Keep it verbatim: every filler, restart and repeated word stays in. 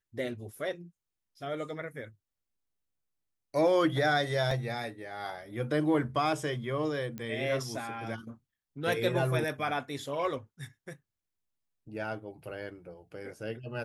del buffet. ¿Sabes a lo que me refiero? Oh, ya, ya, ya, ya. Yo tengo el pase yo de, de ir al buceo, de, Exacto. No es de que el ir al buffet es buceo. para ti solo. Ya comprendo. Pensé que me